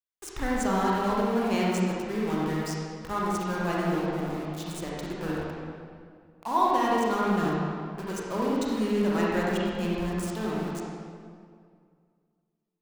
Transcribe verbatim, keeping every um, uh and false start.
turns on, holding her hands in the three wonders, promised her by the old woman, she said to the bird, "All that is not enough. It was owing to you that my brothers became like stones.